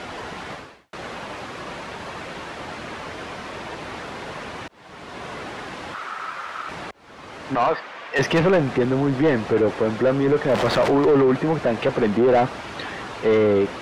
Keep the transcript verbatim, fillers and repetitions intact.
No, es que eso lo entiendo muy bien, pero por ejemplo a mí lo que me ha pasado, o lo último que también que aprendí era eh,